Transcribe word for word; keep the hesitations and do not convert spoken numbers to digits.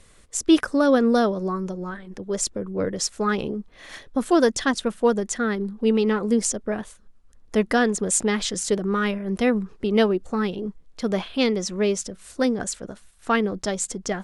Speak low and low along the line, the whispered word is flying. Before the touch, before the time, we may not lose a breath. Their guns must smash us to the mire, and there be no replying, till the hand is raised to fling us for the final dice to death.